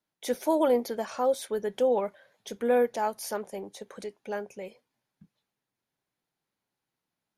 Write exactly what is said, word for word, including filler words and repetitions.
To fall into the house with a door, to blurt out something, to put it bluntly.